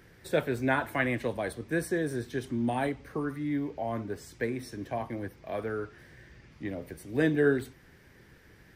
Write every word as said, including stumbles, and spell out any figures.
Stuff is not financial advice. What this is, is just my purview on the space and talking with other, you know, if it's lenders.